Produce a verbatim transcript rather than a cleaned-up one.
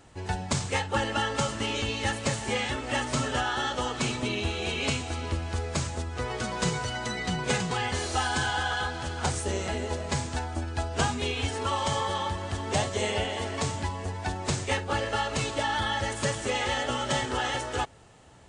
Que vuelvan los días que siempre a su lado viví. Que vuelva a ser lo mismo de ayer. Que vuelva a brillar ese cielo de nuestro